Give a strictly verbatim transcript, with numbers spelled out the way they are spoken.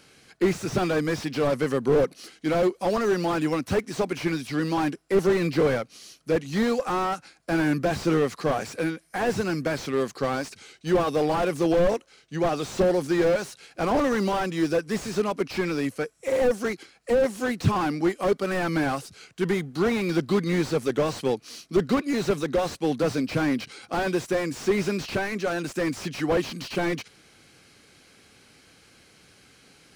Easter Sunday message that I've ever brought. You know, I want to remind you, I want to take this opportunity to remind every enjoyer that you are an ambassador of Christ. And as an ambassador of Christ, you are the light of the world, you are the salt of the earth. And I want to remind you that this is an opportunity for every, every time we open our mouth to be bringing the good news of the gospel. The good news of the gospel doesn't change. I understand seasons change, I understand situations change.